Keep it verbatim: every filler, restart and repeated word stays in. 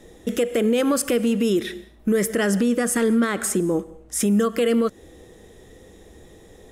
y que tenemos que vivir nuestras vidas al máximo si no queremos